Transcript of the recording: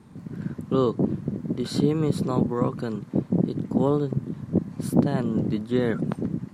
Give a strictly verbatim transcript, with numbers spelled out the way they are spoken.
Look, the seam is now broken. It couldn't stand the jerk.